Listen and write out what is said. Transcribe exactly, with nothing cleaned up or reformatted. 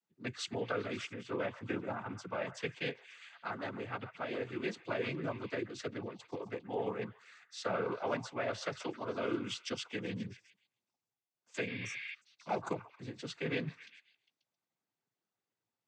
mixed small donations or they can do without having to buy a ticket. And then we had a player who is playing on the day that said they wanted to put a bit more in. So I went away, I set up one of those Just Giving things. Oh, cool. Is it Just Giving?